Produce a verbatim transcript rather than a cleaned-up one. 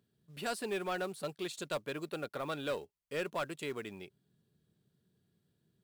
అభ్యాస నిర్మాణం సంక్లిష్టత పెరుగుతున్న క్రమంలో ఏర్పాటు చేయబడింది.